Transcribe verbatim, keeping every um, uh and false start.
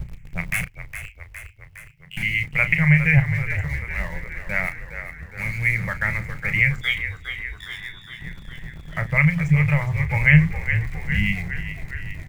Y prácticamente dejamos de hacer o sea, muy, muy bacana su experiencia. Actualmente sigo trabajando con él y